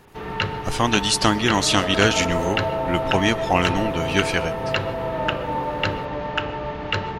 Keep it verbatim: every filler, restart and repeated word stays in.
Afin de distinguer l'ancien village du nouveau, le premier prend le nom de Vieux-Ferrette.